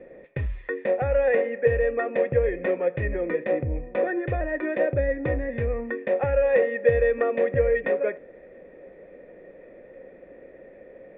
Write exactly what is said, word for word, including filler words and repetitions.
Ara ibere mamujo ino makino ngesibu. Koni bara joda bay mene yo. Ara ibere mamujo ijuka.